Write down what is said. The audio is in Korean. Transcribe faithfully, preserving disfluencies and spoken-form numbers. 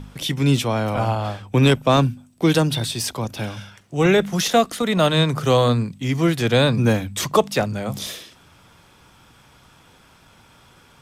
기분이 좋아요. 아. 오늘 밤 꿀잠 잘 수 있을 것 같아요. 원래 보시락 소리 나는 그런 이불들은 네. 두껍지 않나요?